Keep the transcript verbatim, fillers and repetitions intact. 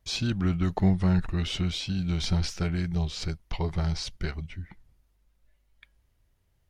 Possible de convaincre ceux-ci de s'installer dans cette province perdue.